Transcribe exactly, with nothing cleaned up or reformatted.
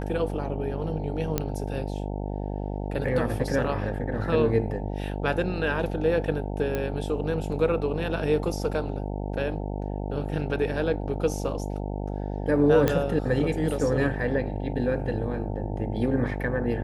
كتير قوي في العربيه، وانا من يوميها وانا ما نسيتهاش. كانت ايوه، على تحفه فكره على بصراحه. فكره حلو اه جدا. بعدين عارف اللي هي كانت آه، مش اغنيه، مش مجرد اغنيه، لا هي قصه كامله، فاهم؟ اللي هو كان بادئها لك بقصه اصلا. لا، لا وهو شفت لا، لما يجي في خطيره في الاغنيه الصراحه. راح قايل لك يجيب الواد اللي هو اللي بيجيب المحكمه دي،